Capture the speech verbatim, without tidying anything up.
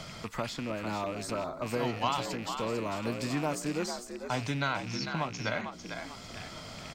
Depression right now is uh, a very oh, wow. interesting storyline. Did you not see this? I did not. Did it come out today?